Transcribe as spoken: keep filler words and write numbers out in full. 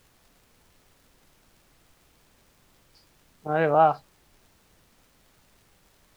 अरे वाह।